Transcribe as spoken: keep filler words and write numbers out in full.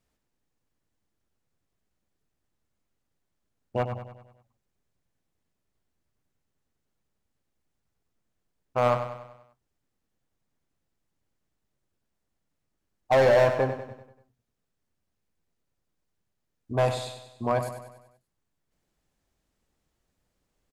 اه. اه. ايوه ايوه فهمت. ماشي موافق.